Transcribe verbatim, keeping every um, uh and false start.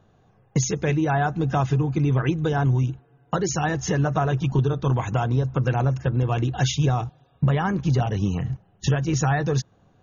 इससे पहली आयत में काफिरों के लिए वईद बयान हुई और इस आयत से अल्लाह ताला की कुदरत और वहदानियत पर दलालत करने वाली अशिया बयान की जा रही हैं। चुनांचे इस आयत और